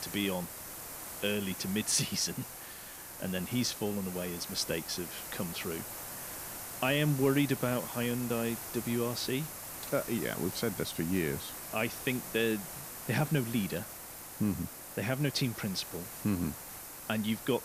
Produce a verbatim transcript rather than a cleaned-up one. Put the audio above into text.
to be on early to mid-season, and then he's fallen away as mistakes have come through. I am worried about Hyundai W R C. Uh, yeah, we've said this for years. I think they they have no leader, mm-hmm. they have no team principal, mm-hmm. and you've got